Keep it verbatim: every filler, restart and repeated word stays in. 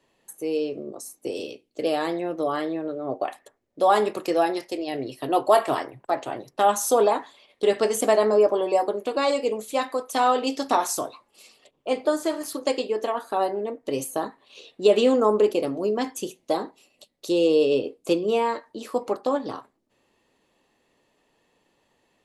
hace, no sé, tres años, dos años, no, no me acuerdo. Dos años porque dos años tenía mi hija. No, cuatro años, cuatro años. Estaba sola, pero después de separarme había pololeado con otro gallo, que era un fiasco, chao, listo, estaba sola. Entonces resulta que yo trabajaba en una empresa y había un hombre que era muy machista, que tenía hijos por todos lados.